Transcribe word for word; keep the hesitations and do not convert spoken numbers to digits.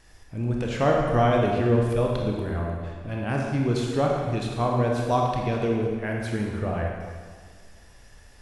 And with a sharp cry the hero fell to the ground, and as he was struck his comrades flocked together with answering cry.